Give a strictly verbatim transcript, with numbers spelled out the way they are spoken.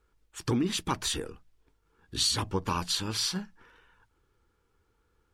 V tom již patřil. Zapotácel se